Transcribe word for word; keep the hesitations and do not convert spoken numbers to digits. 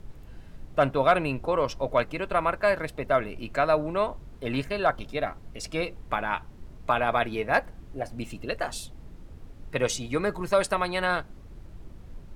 Tanto Garmin, Coros o cualquier otra marca es respetable y cada uno elige la que quiera. Es que para, para variedad, las bicicletas. Pero si yo me he cruzado esta mañana